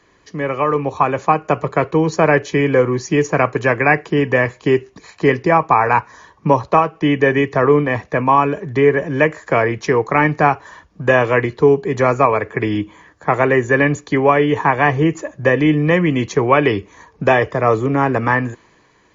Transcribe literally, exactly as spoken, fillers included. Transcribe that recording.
شمېر غړو مخالفت ته په کتو سره چې له روسیې سره په جګړه کې د ښکېلتیا په اړه محتاط دي، د دې تړون احتمال ډېر لږ ښکاري چې اوکراین ته د غړیتوب اجازه ورکړي. ښاغلی زيلنسکي وایي هغه هیڅ دلیل نه ویني چې ولې دا اعتراضونه له منځه